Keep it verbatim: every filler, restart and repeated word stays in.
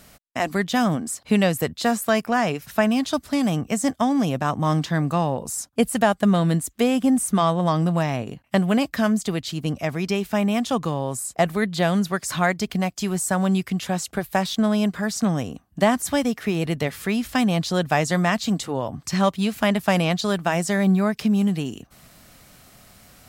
Edward Jones, who knows that just like life, financial planning isn't only about long-term goals. It's about the moments big and small along the way. And when it comes to achieving everyday financial goals, Edward Jones works hard to connect you with someone you can trust professionally and personally. That's why they created their free financial advisor matching tool to help you find a financial advisor in your community.